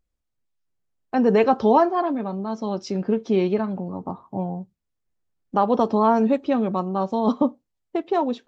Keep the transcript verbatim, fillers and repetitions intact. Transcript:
근데 내가 더한 사람을 만나서 지금 그렇게 얘기를 한 건가 봐. 어. 나보다 더한 회피형을 만나서 회피하고 싶어.